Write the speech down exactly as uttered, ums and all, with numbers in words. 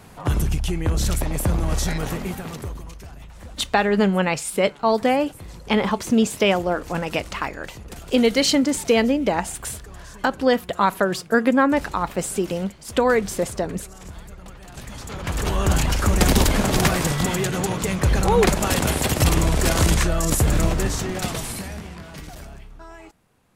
It's better than when I sit all day, and it helps me stay alert when I get tired. In addition to standing desks, Uplift offers ergonomic office seating, storage systems, oh.